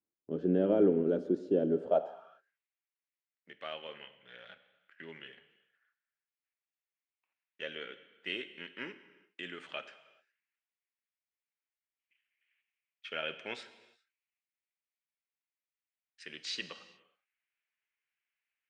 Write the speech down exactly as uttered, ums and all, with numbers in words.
En général, on l'associe à l'Euphrate. Mais pas à Rome, hein, mais euh, plus haut, mais... Il y a le T, mm, mm, et l'Euphrate. Tu as la réponse? C'est le Tibre.